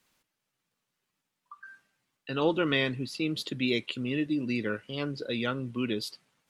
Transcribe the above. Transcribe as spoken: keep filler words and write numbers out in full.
An older man who seems to be a community leader hands a young Buddhist